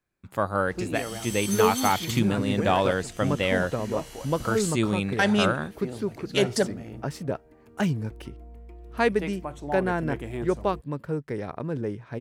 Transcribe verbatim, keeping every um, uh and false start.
for her? Does that do they knock off two million dollars from their pursuing I mean, her? It de-